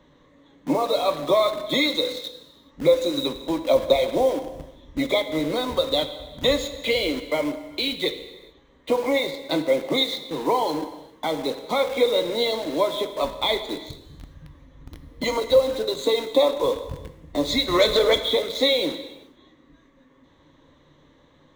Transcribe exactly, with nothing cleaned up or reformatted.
Mother of God, Jesus, blessed is the fruit of thy womb. You got to remember that this came from Egypt to Greece, and from Greece to Rome as the Herculaneum worship of Isis. You may go into the same temple and see the resurrection scene.